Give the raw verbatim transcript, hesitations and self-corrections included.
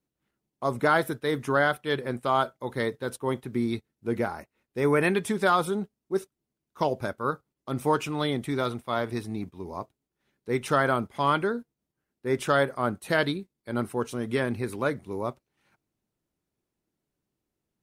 of guys that they've drafted and thought, okay, that's going to be the guy. They went into two thousand with Culpepper. Unfortunately, in two thousand five, his knee blew up. They tried on Ponder. They tried on Teddy. And unfortunately, again, his leg blew up.